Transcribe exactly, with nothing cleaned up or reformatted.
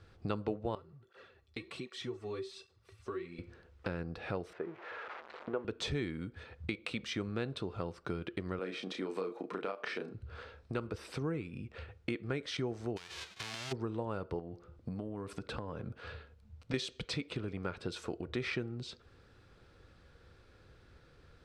Number one, it keeps your voice free and healthy. Number two, it keeps your mental health good in relation to your vocal production. Number three, it makes your voice more reliable more of the time. This particularly matters for auditions,